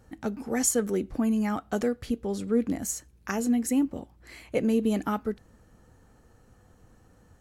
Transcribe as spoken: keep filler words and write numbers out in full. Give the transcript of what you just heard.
aggressively pointing out other people's rudeness as an example. It may be an opportunity